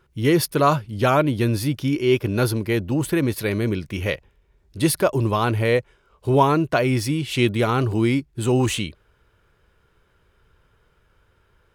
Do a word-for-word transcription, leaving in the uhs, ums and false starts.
یہ اصطلاح یان ینزی کی ایک نظم کے دوسرے مصرع میں ملتی ہے جس کا عنوان ہے ہوان تائیزی شیدیان ہوئی زوؤشی.